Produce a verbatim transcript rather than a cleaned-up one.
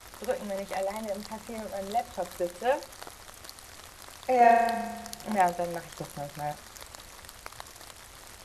drücken, wenn ich alleine im Café mit meinem Laptop sitze. Äh, ja, und dann mache ich das manchmal.